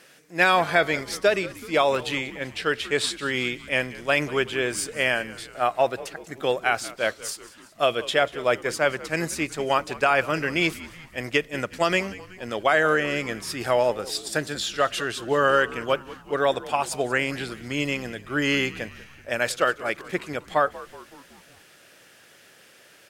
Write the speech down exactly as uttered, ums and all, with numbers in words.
Now, having studied theology and church history and languages and uh, all the technical aspects of a chapter like this, I have a tendency to want to dive underneath and get in the plumbing and the wiring and see how all the sentence structures work and what, what are all the possible ranges of meaning in the Greek, and, and I start like picking apart